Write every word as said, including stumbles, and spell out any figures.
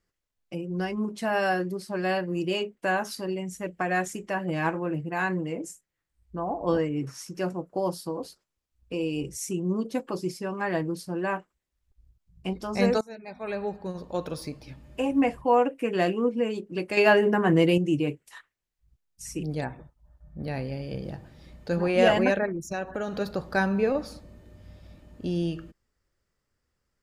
Eh, no hay mucha luz solar directa, suelen ser parásitas de árboles grandes, ¿no? O de sitios rocosos, eh, sin mucha exposición a la luz solar. Entonces, Entonces mejor le busco otro sitio. es mejor que la luz le, le caiga de una manera indirecta, sí, Ya, ya, ya, ya, ya. Entonces ¿no? voy Y a, voy a además, realizar pronto estos cambios y